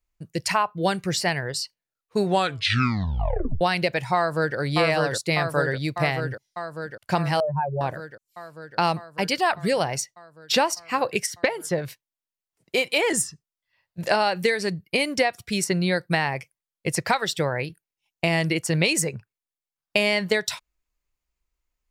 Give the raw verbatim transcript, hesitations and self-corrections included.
the top one percenters who want to wind up at Harvard or Yale Harvard, or Stanford Harvard, or UPenn, Harvard, Harvard, come hell or high water. Harvard, um, Harvard, I did not realize just how expensive it is. Uh, there's an in-depth piece in New York Mag. It's a cover story, and it's amazing. And they're talking